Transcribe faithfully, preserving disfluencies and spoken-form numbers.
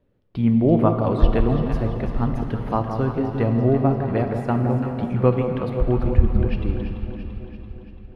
Die MOWAG-Ausstellung zeigt gepanzerte Fahrzeuge der MOWAG-Werkssammlung, die überwiegend aus Prototypen besteht.